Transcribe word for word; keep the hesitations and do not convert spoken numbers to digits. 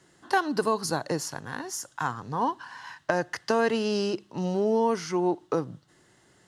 Tam dvoch za es en es, áno, ktorí môžu